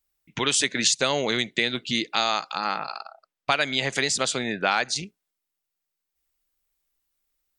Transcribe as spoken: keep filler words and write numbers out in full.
por eu ser cristão, eu entendo que, a, a, para mim, a referência de masculinidade